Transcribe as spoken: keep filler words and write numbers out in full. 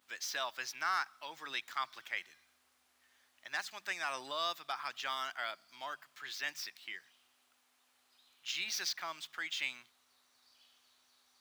itself is not overly complicated. And that's one thing that I love about how John, uh, Mark presents it here. Jesus comes preaching